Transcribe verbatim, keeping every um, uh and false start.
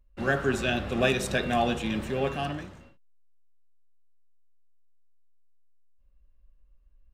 represent the latest technology in fuel economy.